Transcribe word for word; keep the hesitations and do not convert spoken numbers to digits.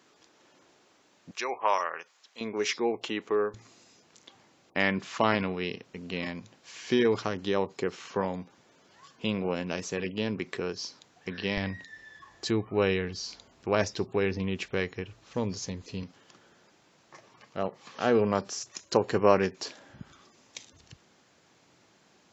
Joe Hart, English goalkeeper. And finally, again, Phil Jagielka from England. I said again because, again, two players, the last two players in each packet from the same team. Well, I will not talk about it